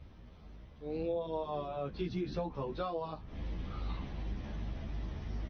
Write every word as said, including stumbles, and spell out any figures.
哇，次次掃口罩啊！